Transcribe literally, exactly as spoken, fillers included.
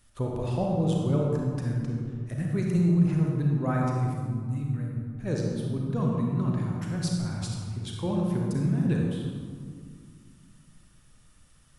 For Pahom was well contented, and everything would have been right if the neighboring peasants would only not have trespassed on his cornfields and meadows.